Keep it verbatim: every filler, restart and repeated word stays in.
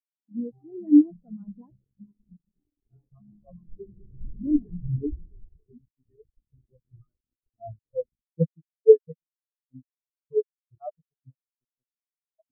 भोसले यांना समाजात